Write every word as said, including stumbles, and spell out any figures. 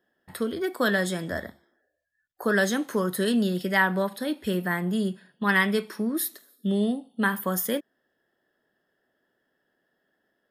تولید کلاژن داره. کلاژن پروتئینیه که در بافت‌های پیوندی مانند پوست، مو، مفاصل